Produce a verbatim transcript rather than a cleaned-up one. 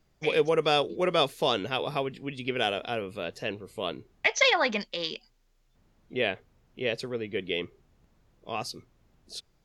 Eight. What about what about fun? How how would you, would you give it out of out of uh, ten for fun? I'd say like an eight. Yeah, yeah, it's a really good game. Awesome.